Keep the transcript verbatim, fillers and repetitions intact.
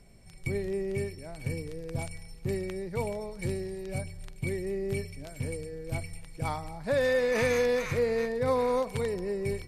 we ya hey ya hey ho hey ya we ya hey ya ya hey hey yo we